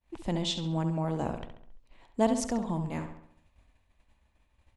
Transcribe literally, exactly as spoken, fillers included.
Finish in one more load. Let us go home now.